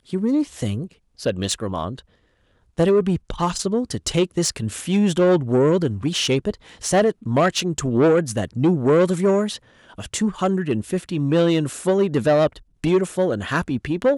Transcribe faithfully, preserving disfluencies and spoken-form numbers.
"You really think," said Miss Gramont, "that it would be possible to take this confused old world and reshape it, set it marching towards that new world of yours, of two hundred fifty million fully developed, beautiful, and happy people?"